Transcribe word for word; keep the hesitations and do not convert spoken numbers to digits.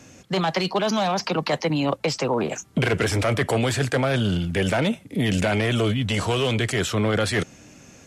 de matrículas nuevas que lo que ha tenido este gobierno. Representante, ¿cómo es el tema del, del DANE? El DANE lo dijo donde que eso no era cierto.